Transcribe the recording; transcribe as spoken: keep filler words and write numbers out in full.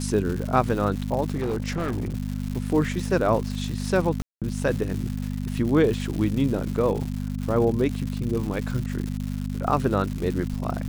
considered Avenant altogether charming. Before she set out, she several times said to him, "If you wish, we need not go, for I will make you king of my country." But Avenant made reply,